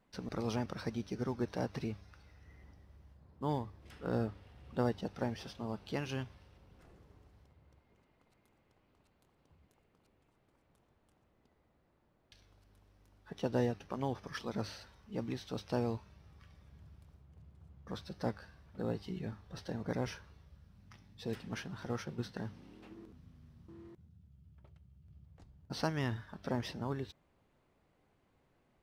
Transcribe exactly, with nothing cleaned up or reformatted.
Мы продолжаем проходить игру джи ти эй три. Ну, э, давайте отправимся снова к Кенджи. Хотя да, я тупанул в прошлый раз. Я блицу оставил просто так. Давайте ее поставим в гараж. Все-таки машина хорошая, быстрая. А сами отправимся на улицу.